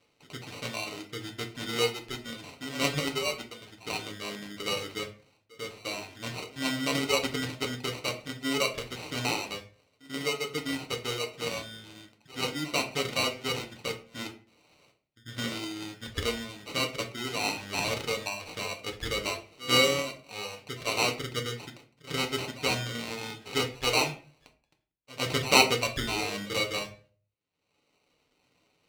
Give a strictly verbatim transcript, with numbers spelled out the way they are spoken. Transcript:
che ci sono per divertire loro stessi. Non mi capita, diciamo, non prende questa, non, non mi capita di questa figura professionale. Mi dovete dire quella che ci aiuta per leggere i pezzi di, di pronuncia, traduzione, arte, massa, perché ragazze, questa altra che crede si chiama Gestora, accettate ma che non, raga.